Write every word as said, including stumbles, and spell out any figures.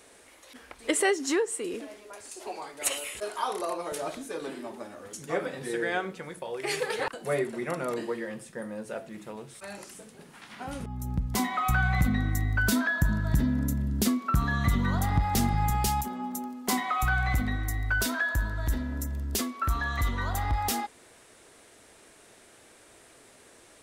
It says juicy. Oh my god. I love her, y'all. She said living on planet Earth. Do you have an Instagram? Can we follow you? Wait, we don't know what your Instagram is after you tell us. Um.